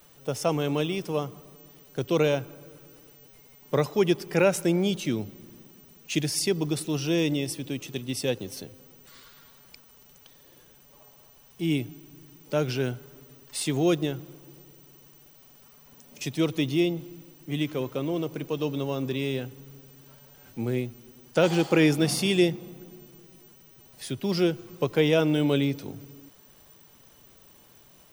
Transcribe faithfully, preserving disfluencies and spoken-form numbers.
Та самая молитва, которая проходит красной нитью через все богослужения Святой Четыредесятницы. И также сегодня, в четвертый день Великого канона преподобного Андрея, мы также произносили всю ту же покаянную молитву.